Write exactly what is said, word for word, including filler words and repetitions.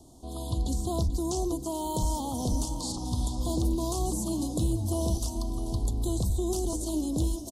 Quizás tú me das amor sin límite, dulzura sin límite.